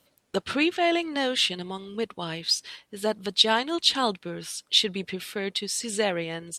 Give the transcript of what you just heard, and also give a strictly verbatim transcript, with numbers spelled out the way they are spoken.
The prevailing notion among midwives is that vaginal childbirths should be preferred to caesareans.